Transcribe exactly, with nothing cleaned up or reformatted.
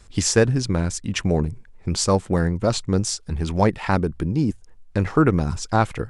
He said his Mass each morning, himself wearing vestments and his white habit beneath, and heard a Mass after.